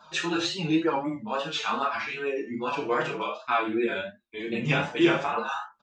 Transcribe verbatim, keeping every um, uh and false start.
球的吸引力要比羽毛球强呢，还是因为羽毛球玩久了它有点有点厌厌烦了？